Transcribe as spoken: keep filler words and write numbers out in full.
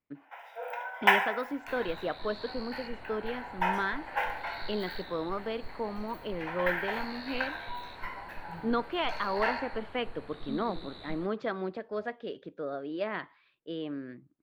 En estas dos historias, y apuesto que hay muchas historias más en las que podemos ver cómo el rol de la mujer, no que ahora sea perfecto, porque no, porque hay mucha, mucha cosa que, que todavía em,